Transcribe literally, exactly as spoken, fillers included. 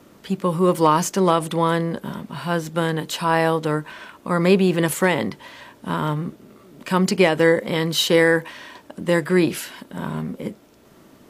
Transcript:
people who have lost a loved one, um, a husband, a child, or, or maybe even a friend, um, come together and share their grief. Um, it,